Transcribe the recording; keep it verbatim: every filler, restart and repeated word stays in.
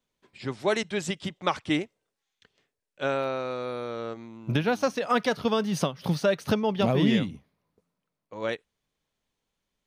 Je vois les deux équipes marquées. Euh... Déjà, ça, c'est un virgule quatre-vingt-dix. Hein. Je trouve ça extrêmement bien ah payé. Oui. Hein. Ouais.